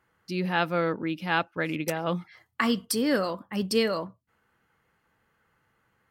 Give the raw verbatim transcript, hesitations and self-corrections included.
Do you have a recap ready to go? I do. I do.